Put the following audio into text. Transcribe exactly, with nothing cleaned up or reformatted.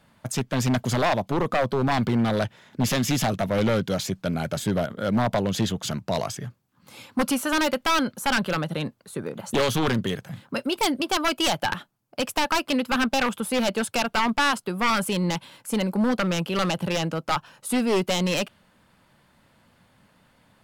Sitten sinne, kun se laava purkautuu maan pinnalle, niin sen sisältä voi löytyä sitten näitä syvä, maapallon sisuksen palasia. Mutta siis sä sanoit, että tämä on sadan kilometrin syvyydestä. Joo, suurin piirtein. Miten, miten voi tietää? Eikö tämä kaikki nyt vähän perustu siihen, että jos kerta on päästy vaan sinne, sinne niin kuin muutamien kilometrien tota, syvyyteen, niin